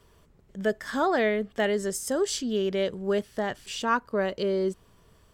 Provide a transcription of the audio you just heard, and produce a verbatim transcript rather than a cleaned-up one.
The color that is associated with that chakra is